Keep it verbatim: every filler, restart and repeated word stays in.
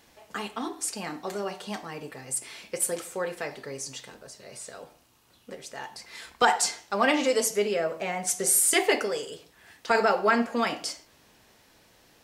I almost am, although I can't lie to you guys. It's like forty-five degrees in Chicago today, so there's that. But I wanted to do this video and specifically talk about one point